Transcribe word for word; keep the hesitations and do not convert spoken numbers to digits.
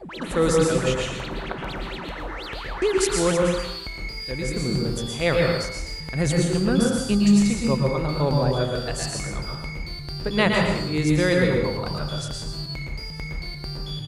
Frozen ocean. He explores, studies the movements of herons, and has written a most interesting book on the home life of an Eskimo. But naturally, he is very little home life of us.